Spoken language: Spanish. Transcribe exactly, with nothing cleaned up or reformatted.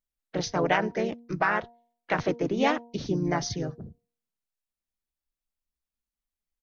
restaurante, bar, cafetería y gimnasio.